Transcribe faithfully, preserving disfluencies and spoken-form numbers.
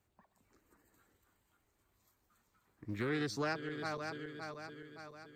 Enjoy this lap.